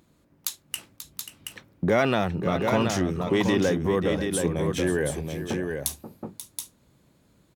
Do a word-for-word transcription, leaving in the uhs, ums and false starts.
Ghana na country wey dey like brother to Nigeria.